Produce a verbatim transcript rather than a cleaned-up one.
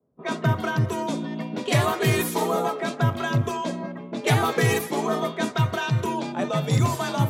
Vou cantar pra tu, que ela me for, eu vou cantar pra tu, que ela me for, eu vou cantar pra tu. I love you, my love.